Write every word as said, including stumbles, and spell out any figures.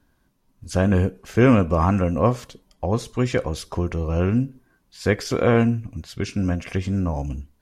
Seine Filme behandeln oft Ausbrüche aus kulturellen, sexuellen und zwischenmenschlichen Normen.